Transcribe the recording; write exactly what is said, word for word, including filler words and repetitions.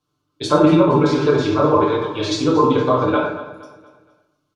Está dirigida por un presidente designado por decreto y asistido por un director general.